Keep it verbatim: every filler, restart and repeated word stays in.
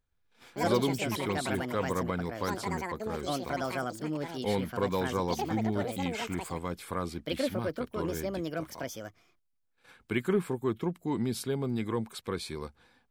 В задумчивости он слегка барабанил пальцами по краю стола. Он продолжал обдумывать и он продолжал обдумывать и шлифовать фразы письма, Прикрыв рукой трубку, мисс Лемон негромко спросила. Прикрыв рукой трубку, мисс Лемон негромко спросила.